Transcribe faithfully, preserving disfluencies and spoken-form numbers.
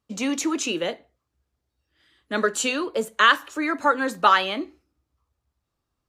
do to achieve it. Number two is ask for your partner's buy-in.